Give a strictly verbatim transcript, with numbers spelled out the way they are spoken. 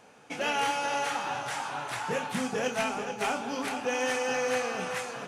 del chiude la namunde